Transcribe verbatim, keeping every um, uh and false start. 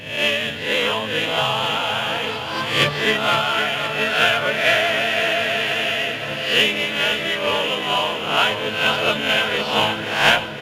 It's the only life, it's the life is ever gay. Singing as we roll along, life is just a merry song.